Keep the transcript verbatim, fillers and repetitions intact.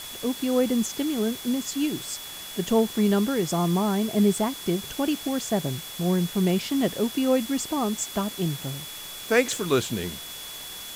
opioid and stimulant misuse. The toll-free number is online and is active twenty-four seven. More information at opioid response dot info. Thanks for listening.